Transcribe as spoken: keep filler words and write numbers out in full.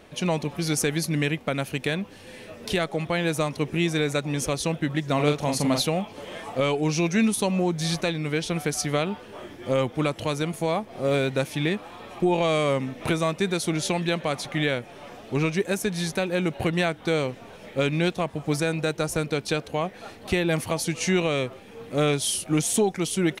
C'est une entreprise de services numériques panafricaine qui accompagne les entreprises et les administrations publiques dans leur transformation. Euh, Aujourd'hui, nous sommes au Digital Innovation Festival euh, pour la troisième fois euh, d'affilée pour euh, présenter des solutions bien particulières. Aujourd'hui, S C Digital est le premier acteur euh, neutre à proposer un data center tier trois qui est l'infrastructure, euh, euh, le socle sur lequel